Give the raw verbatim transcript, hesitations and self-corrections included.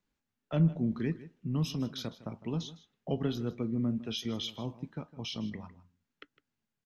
En concret, no són acceptables obres de pavimentació asfàltica o semblant.